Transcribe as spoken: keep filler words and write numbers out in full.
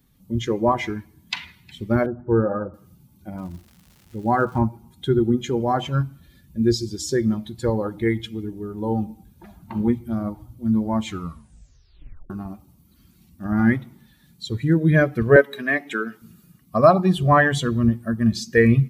windshield washer. So that is for our um, the water pump to the windshield washer, and this is a signal to tell our gauge whether we're low on uh, window washer or not. All right. So here we have the red connector. A lot of these wires are going to, are going to stay.